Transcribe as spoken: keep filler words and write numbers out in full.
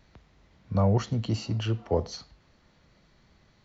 наушники си джи подс